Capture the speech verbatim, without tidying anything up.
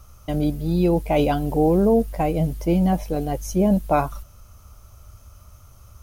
Namibio kaj Angolo kaj entenas la nacian parko.